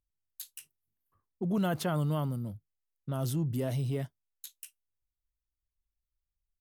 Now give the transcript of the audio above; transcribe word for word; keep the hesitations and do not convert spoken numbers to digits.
Ugwu na-acha anụnụ anụnụ n'azụ ubi ahịhịa.